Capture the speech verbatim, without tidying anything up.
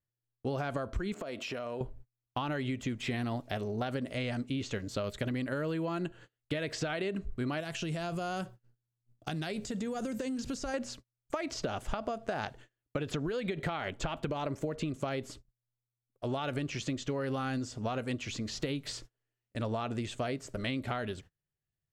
we'll have our pre-fight show on our YouTube channel at eleven a m Eastern. So it's going to be an early one. Get excited. We might actually have a, a night to do other things besides fight stuff. How about that? But it's a really good card. Top to bottom, fourteen fights. A lot of interesting storylines, a lot of interesting stakes in a lot of these fights. The main card is